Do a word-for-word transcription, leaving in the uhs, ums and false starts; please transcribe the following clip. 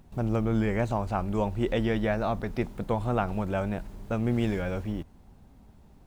มันเราเหลือแค่สองสามดวงพี่ไอเยอะแยะแล้วเอาไปติดประตูข้างหลังหมดแล้วเนี่ยเราไม่มีเหลือแล้วพี่